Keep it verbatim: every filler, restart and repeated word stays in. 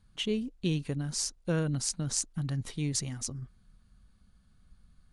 G. Eagerness, earnestness, and enthusiasm.